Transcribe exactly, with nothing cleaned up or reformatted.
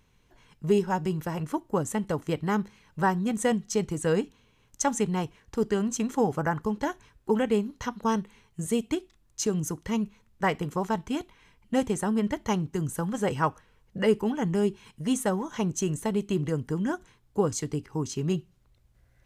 vì hòa bình và hạnh phúc của dân tộc Việt Nam và nhân dân trên thế giới. Trong dịp này, Thủ tướng Chính phủ và đoàn công tác cũng đã đến tham quan di tích Trường Dục Thanh tại thành phố Phan Thiết, nơi thầy giáo Nguyễn Tất Thành từng sống và dạy học. Đây cũng là nơi ghi dấu hành trình ra đi tìm đường cứu nước của Chủ tịch Hồ Chí Minh.